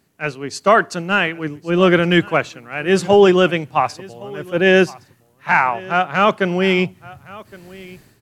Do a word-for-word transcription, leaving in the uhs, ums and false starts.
as we start tonight, we, we look at a new question, right? Is holy living possible? And if it is, how? How, how can we